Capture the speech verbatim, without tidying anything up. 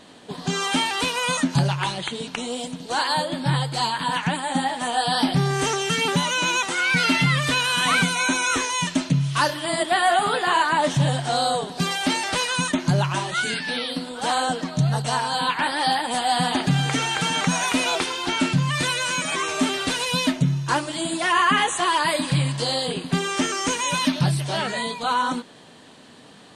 العاشقين والمقاعد حرروا العشق العاشقين والمقاعد أمري يا سيدي حسب النظام